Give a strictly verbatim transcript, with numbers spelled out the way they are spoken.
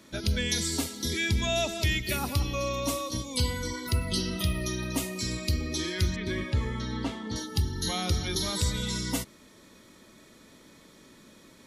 É penso que vou ficar louco. Eu te dei tudo, mas mesmo assim